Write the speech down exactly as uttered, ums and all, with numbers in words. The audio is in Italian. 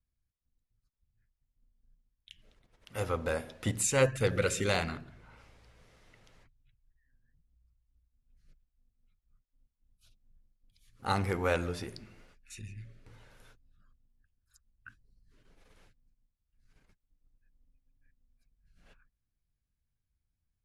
E vabbè, pizzetta e brasilena. Anche quello, sì. Sì, sì.